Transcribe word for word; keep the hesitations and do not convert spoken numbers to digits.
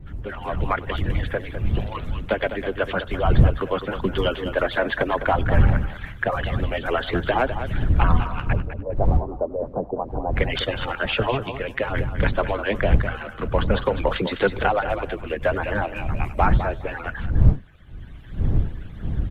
però la comarca gironina tenim molta quantitat de festivals, de propostes culturals interessants que no cal que, que vagin només a la ciutat. També està començant a créixer això i crec que, que està molt bé que, que propostes com fins i tot a l'àrea metropolitana, a la Bassa,